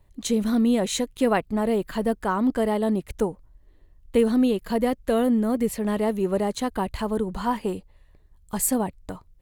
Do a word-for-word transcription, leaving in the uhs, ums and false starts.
जेव्हा मी अशक्य वाटणारं एखादं काम करायला निघतो, तेव्हा मी एखाद्या तळ न दिसणाऱ्या विवराच्या काठावर उभा आहे असं वाटतं.